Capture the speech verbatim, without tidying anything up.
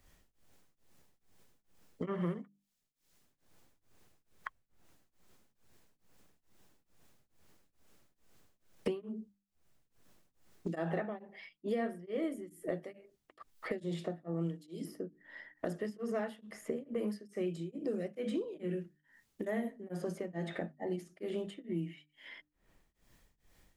Uhum. Sim, dá trabalho. E às vezes, até porque a gente está falando disso, as pessoas acham que ser bem-sucedido é ter dinheiro, né? Na sociedade capitalista que a gente vive.